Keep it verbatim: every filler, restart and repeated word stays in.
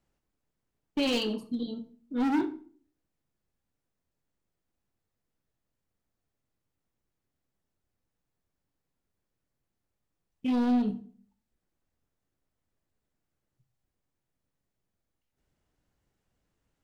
Sim, sim. Uhum. Sim.